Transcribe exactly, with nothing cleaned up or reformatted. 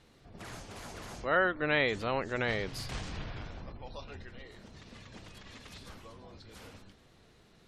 Where are grenades? I want grenades. A whole lot of grenades.